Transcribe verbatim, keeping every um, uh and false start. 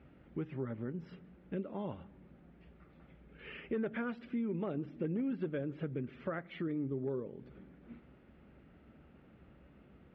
with reverence and awe. In the past few months, the news events have been fracturing the world.